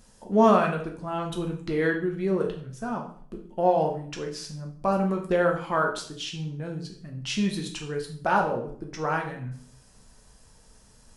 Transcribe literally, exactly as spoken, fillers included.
One of the clowns would have dared reveal it himself, but all rejoice in the bottom of their hearts that she knows it and chooses to risk battle with the dragon.